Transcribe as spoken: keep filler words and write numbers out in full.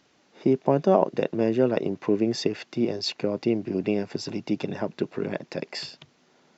he pointed out that measures like improving safety and security in buildings and facilities can help to prevent attacks